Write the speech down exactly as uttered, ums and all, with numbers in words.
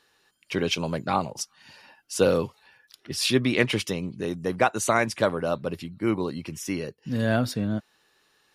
traditional McDonald's. So it should be interesting. They, they've got the signs covered up, but if you Google it, you can see it. Yeah, I've seen it.